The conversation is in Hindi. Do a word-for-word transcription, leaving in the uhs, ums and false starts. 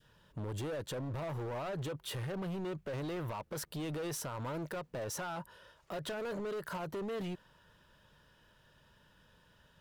मुझे अचंभा हुआ जब छह महीने पहले वापस किए गए सामान का पैसा अचानक मेरे खाते में